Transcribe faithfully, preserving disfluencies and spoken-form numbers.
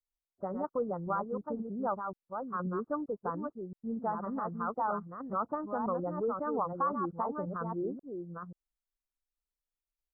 長一輩人話要批准右校，鹹魚中極品，現在很難考究，我相信無人會將黃花魚洗成鹹魚。